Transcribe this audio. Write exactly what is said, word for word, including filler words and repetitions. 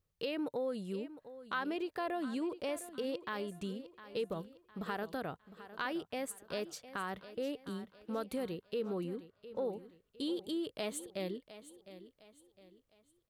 M O you, ଆମେରିକାର U S A I D ଏବଂ ଭାରତର ଆଇ ଏସ୍ ଏଚ୍ ଆର୍ ଏ ଇ ମଧ୍ୟରେ M O you O E E S L